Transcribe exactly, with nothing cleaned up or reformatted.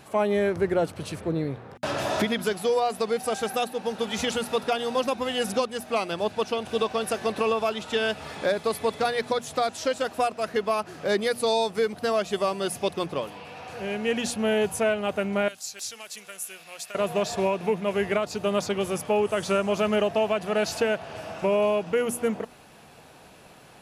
Fajnie wygrać przeciwko nimi. Filip Zegzuła, zdobywca szesnastu punktów w dzisiejszym spotkaniu. Można powiedzieć zgodnie z planem. Od początku do końca kontrolowaliście to spotkanie, choć ta trzecia kwarta chyba nieco wymknęła się wam spod kontroli. Mieliśmy cel na ten mecz, trzymać intensywność. Teraz doszło dwóch nowych graczy do naszego zespołu, także możemy rotować wreszcie, bo był z tym problem.